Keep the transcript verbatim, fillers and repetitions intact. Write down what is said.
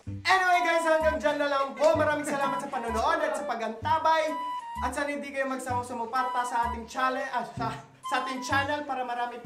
Anyway guys, hanggang dyan na lang po. Maraming salamat sa panonood at sa pagantabay. At sana hindi kayo magsawang sumuporta sa ating channel, ah, sa, sa ating channel para marami